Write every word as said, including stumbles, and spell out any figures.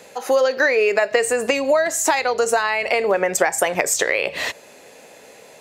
will agree that this is the worst title design in women's wrestling history.